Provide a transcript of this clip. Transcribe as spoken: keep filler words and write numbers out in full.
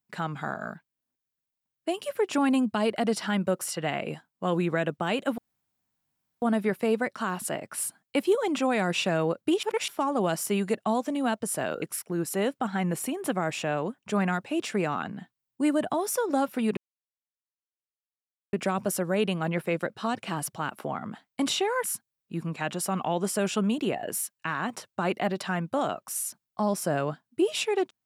come her. Thank you for joining Bite at a Time Books today, while we read a bite of one of your favorite classics. If you enjoy our show, be sure to follow us so you get all the new episodes, exclusive behind the scenes of our show, join our Patreon. We would also love for you to drop us a rating on your favorite podcast platform and share us. You can catch us on all the social medias at Bite at a Time Books. Also, be sure to